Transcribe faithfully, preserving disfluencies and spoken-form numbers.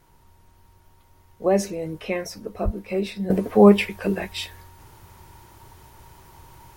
Wesleyan cancelled the publication of the poetry collection.